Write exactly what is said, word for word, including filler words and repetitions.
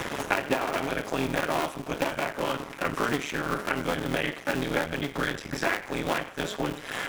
I doubt I'm going to clean that off and put that back on. I'm pretty sure I'm going to make a new ebony bridge exactly like this one,